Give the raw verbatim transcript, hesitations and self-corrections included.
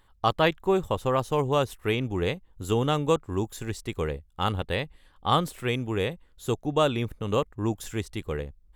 আটাইতকৈ সচৰাচৰ হোৱা ষ্ট্ৰেইনবোৰে যৌনাংগত ৰোগ সৃষ্টি কৰে, আনহাতে আন ষ্ট্ৰেইনবোৰে চকু বা লিম্ফ নোডত ৰোগ সৃষ্টি কৰে।